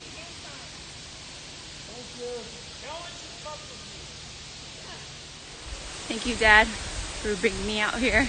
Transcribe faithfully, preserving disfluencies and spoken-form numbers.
Thank you, Dad, for bringing me out here.